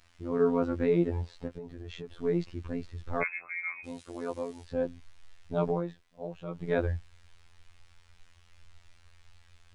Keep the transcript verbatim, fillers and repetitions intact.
The order was obeyed, and stepping to the ship's waist, he placed his power against the whaleboat and said, "Now boys, all shove together."